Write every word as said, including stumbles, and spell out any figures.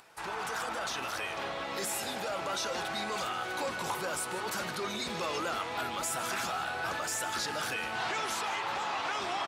הספורט החדש שלכם, עשרים וארבע שעות ביממה, כל כוכבי הספורט הגדולים בעולם על מסך אחד, המסך שלכם.